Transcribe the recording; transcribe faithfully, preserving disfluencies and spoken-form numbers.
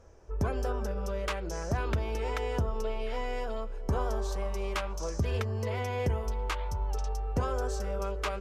Cuando me muera nada me llevo, me llevo. Todos se viran por dinero, todos se van cuando